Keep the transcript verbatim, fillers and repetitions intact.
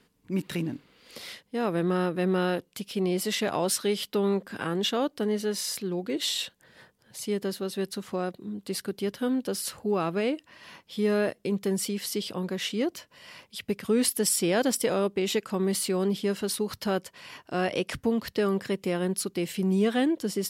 mit drinnen. Ja, wenn man, wenn man die chinesische Ausrichtung anschaut, dann ist es logisch, siehe das, was wir zuvor diskutiert haben, dass Huawei hier intensiv sich engagiert. Ich begrüße das sehr, dass die Europäische Kommission hier versucht hat, Eckpunkte und Kriterien zu definieren. Das ist